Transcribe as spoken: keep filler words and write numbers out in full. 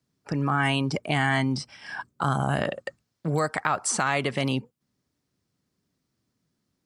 open mind and uh, work outside of any